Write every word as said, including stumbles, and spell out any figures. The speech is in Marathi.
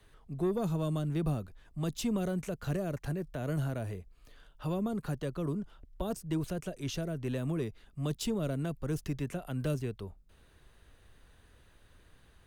गोवा हवामान विभाग मच्छीमारांचा खऱ्या अर्थाने तारणहार आहे. हवामान खात्याकडून पाच दिवसाचा इशारा दिल्यामुळे मच्छीमारांना परिस्थितीचा अंदाज येतो.